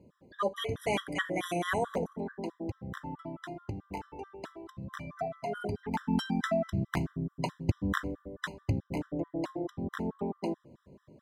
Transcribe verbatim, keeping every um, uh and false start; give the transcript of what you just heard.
เขาเป็นแฟนกันแล้ว